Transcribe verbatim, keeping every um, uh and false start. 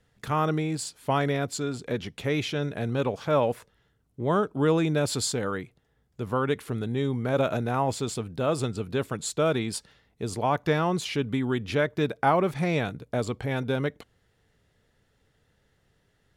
economies, finances, education, and mental health weren't really necessary. The verdict from the new meta-analysis of dozens of different studies is lockdowns should be rejected out of hand as a pandemic.